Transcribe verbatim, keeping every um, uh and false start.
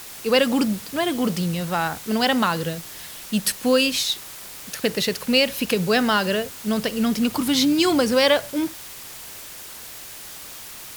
Eu era gord... não era gordinha, vá, mas não era magra. E depois, de repente deixei de comer, fiquei bué magra, não, te... não tinha curvas nenhumas, eu era um